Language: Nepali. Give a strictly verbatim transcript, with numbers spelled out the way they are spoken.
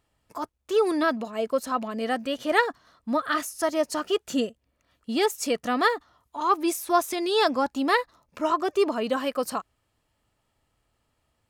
कति उन्नत भएको छ भनेर देखेर म आश्चर्यचकित थिएँ। यस क्षेत्रमा अविश्वसनीय गतिमा प्रगति भइरहेको छ।